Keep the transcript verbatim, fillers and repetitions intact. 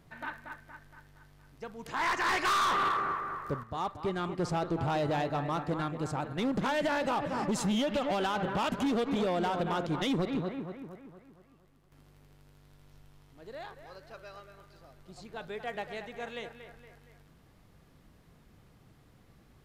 जब उठाया जाएगा तो बाप के नाम के साथ उठाया जाएगा, माँ के नाम के साथ नहीं उठाया जाएगा। इसलिए कि औलाद बाप की होती है, औलाद माँ की नहीं होती। समझ रहे? बहुत अच्छा पैगाम है मुफ्ती साहब। किसी का बेटा डकैती कर ले